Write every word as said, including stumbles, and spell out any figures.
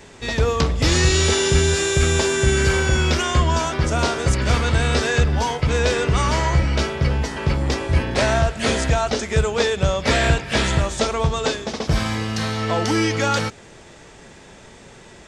We got